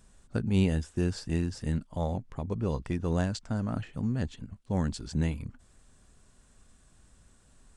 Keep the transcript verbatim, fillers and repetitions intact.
Let me, as this is in all probability the last time I shall mention Florence's name,